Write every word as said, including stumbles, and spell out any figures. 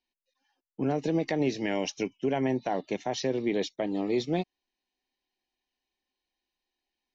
Un altre mecanisme o estructura mental que fa servir l'espanyolisme